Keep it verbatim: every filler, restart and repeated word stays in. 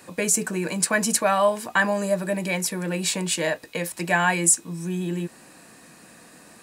Basically, in twenty twelve, I'm only ever going to get into a relationship if the guy is really